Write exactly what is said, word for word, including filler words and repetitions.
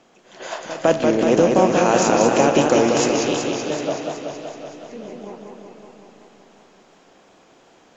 不如你都幫下手加啲句子